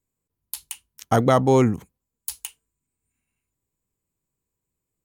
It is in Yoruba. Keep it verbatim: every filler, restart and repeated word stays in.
agbábọ́ọ̀lù